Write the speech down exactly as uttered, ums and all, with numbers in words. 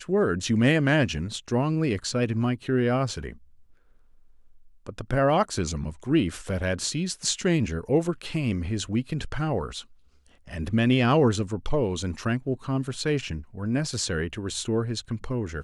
words, you may imagine, strongly excited my curiosity. But the paroxysm of grief that had seized the stranger overcame his weakened powers, and many hours of repose and tranquil conversation were necessary to restore his composure.